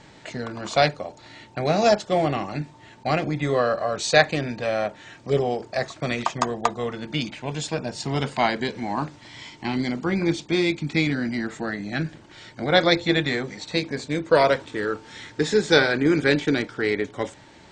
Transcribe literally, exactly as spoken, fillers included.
cure and recycle. Now while that's going on, why don't we do our, our second uh, little explanation where we'll go to the beach. We'll just let that solidify a bit more. And I'm going to bring this big container in here for you again. And what I'd like you to do is take this new product here. This is a new invention I created called